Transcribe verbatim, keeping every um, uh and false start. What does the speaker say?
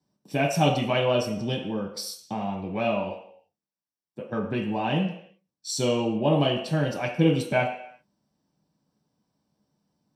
That's how devitalizing glint works on the well, or big line. So one of my turns, I could have just back